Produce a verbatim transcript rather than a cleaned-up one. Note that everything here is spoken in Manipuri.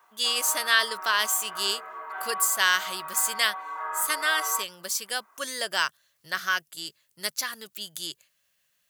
ꯒꯤ ꯁꯅꯥ ꯂꯨꯄꯥ ꯑꯁꯤꯒꯤ ꯈꯨꯠꯁꯥ ꯍꯩꯕꯁꯤꯅ ꯁꯅꯥ ꯁꯦꯡꯕꯁꯤꯒ ꯄꯨꯜꯂꯒ ꯅꯍꯥꯛꯀꯤ ꯅꯆꯥꯅꯨꯄꯤꯒꯤ